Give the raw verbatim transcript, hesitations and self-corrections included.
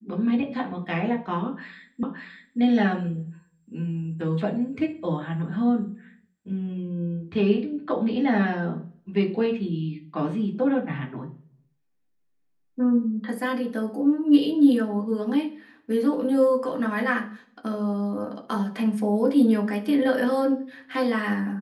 bấm máy điện thoại một cái là có. Nên là ừm, tớ vẫn thích ở Hà Nội hơn. Ừm, thế cậu nghĩ là về quê thì có gì tốt hơn ở Hà Nội? Ừ, thật ra thì tớ cũng nghĩ nhiều hướng ấy. Ví dụ như cậu nói là ờ, ở thành phố thì nhiều cái tiện lợi hơn, hay là